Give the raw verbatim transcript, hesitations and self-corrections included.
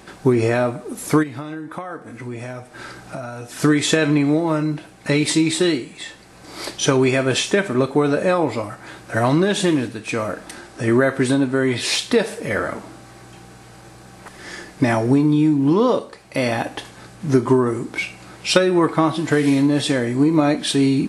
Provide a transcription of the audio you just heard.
We have three hundred carbons. We have uh, three seventy-one A C Cs. So we have a stiffer. Look where the L's are. They're on this end of the chart. They represent a very stiff arrow. Now when you look at the groups, say we're concentrating in this area, we might see